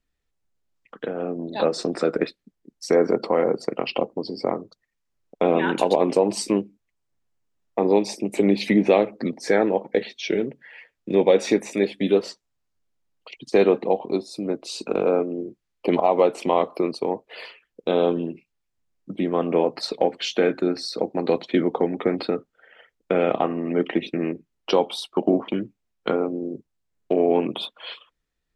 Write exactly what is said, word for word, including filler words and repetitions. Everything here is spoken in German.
Ähm, Ja, da ist uns halt echt sehr, sehr teuer jetzt in der Stadt, muss ich sagen. ja, Ähm, aber total. ansonsten, ansonsten finde ich, wie gesagt, Luzern auch echt schön. Nur weiß ich jetzt nicht, wie das speziell dort auch ist mit ähm, dem Arbeitsmarkt und so. Ähm, wie man dort aufgestellt ist, ob man dort viel bekommen könnte äh, an möglichen Jobs, Berufen. Ähm, und